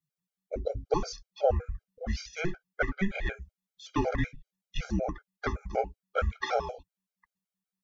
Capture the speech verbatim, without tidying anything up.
O gwmpas hon weithir erbyn hyn stori ifod Gymro yn Rhondda.